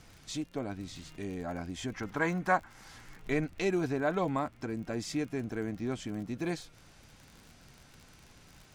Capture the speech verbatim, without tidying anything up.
a las, eh, a las dieciocho treinta. En Héroes de la Loma, treinta y siete entre veintidós y veintitrés.